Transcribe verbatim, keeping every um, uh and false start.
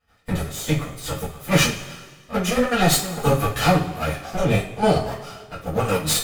In the sequence of the profession, a journalist will overcome by hurling awe at the words